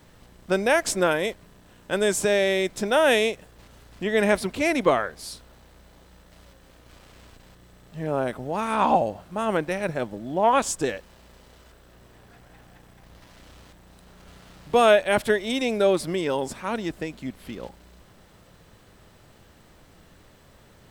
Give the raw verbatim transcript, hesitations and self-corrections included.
the next night and they say, tonight you're going to have some candy bars. You're like, wow, Mom and Dad have lost it. But after eating those meals, how do you think you'd feel?